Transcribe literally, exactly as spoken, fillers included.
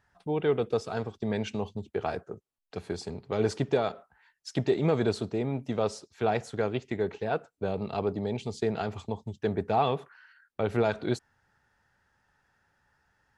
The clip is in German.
wurde oder dass einfach die Menschen noch nicht bereit dafür sind? Weil es gibt ja, es gibt ja immer wieder so Themen, die was vielleicht sogar richtig erklärt werden, aber die Menschen sehen einfach noch nicht den Bedarf, weil vielleicht Österreich